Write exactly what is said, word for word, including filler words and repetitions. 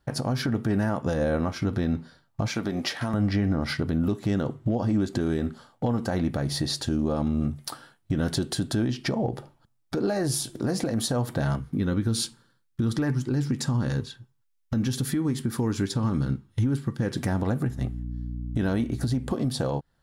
So I should have been out there, and I should have been, I should have been challenging, and I should have been looking at what he was doing on a daily basis to, um, you know, to, to do his job. But Les, Les let himself down, you know, because because Les, Les retired, and just a few weeks before his retirement, he was prepared to gamble everything, you know, because he, he put himself